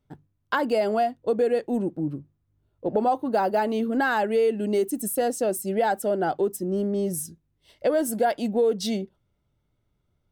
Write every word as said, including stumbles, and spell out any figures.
a ga-enwe obere urukpuru. Okpomọkụ ga-aga n'ihu na-arị elu n'etiti Celsius iri atọ na otu n'ime izu, ewezuga igwe ojii